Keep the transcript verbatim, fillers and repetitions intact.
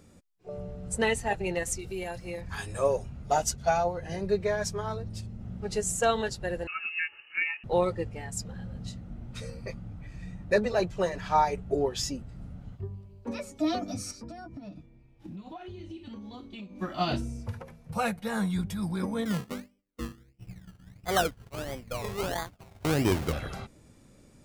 It's nice having an S U V out here. I know. Lots of power and good gas mileage. Which is so much better than or good gas mileage. That'd be like playing hide or seek. This game is stupid. Nobody is even looking for us. Pipe down, you two. We're winning. I like and is better.